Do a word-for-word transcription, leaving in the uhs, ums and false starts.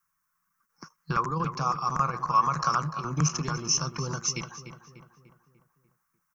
Laurogeita hamarreko hamarkadan industrializatuenak ziren.